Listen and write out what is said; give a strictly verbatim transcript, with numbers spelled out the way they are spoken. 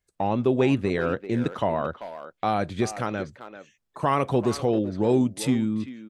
on the way there in the car uh, to just kind of chronicle this whole road to